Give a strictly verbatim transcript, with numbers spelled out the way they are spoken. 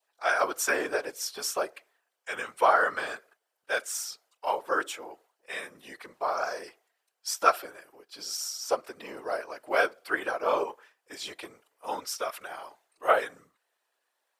I, I would say that it's just like an environment that's all virtual, and you can buy stuff in it, which is something new, right? Like Web three point oh is you can own stuff now, right? And